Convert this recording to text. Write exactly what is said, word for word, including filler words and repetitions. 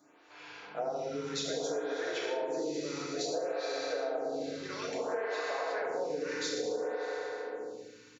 Um, with respect to individual mistakes, and, um, you know, I think it's about fair formula.